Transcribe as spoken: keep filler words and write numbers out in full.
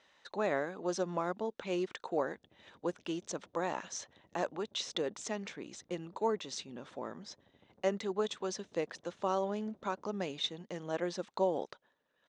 Square was a marble-paved court with gates of brass, at which stood sentries in gorgeous uniforms, and to which was affixed the following proclamation in letters of gold.